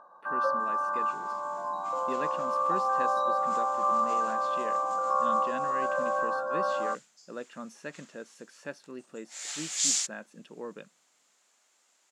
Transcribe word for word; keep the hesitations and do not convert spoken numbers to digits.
personalized schedules. The Electron's first test was conducted in May last year, and on January twenty-first of this year, Electron's second test successfully placed three CubeSats into orbit.